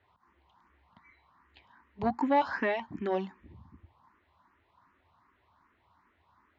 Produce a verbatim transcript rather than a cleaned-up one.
Буква Х ноль.